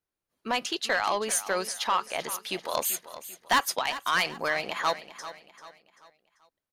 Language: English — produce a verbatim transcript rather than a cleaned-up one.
My teacher always throws chalk at his pupils. That's why I'm wearing a helmet.